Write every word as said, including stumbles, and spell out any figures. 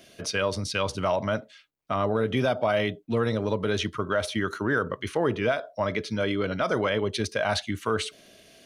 sales and sales development. Uh, we're going to do that by learning a little bit as you progress through your career. But before we do that, I want to get to know you in another way, which is to ask you first,